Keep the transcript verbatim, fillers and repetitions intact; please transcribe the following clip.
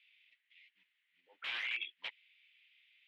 Boca y